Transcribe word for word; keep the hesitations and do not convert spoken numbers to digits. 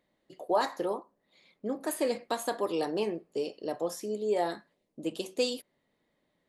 Y cuatro, nunca se les pasa por la mente la posibilidad de que este hijo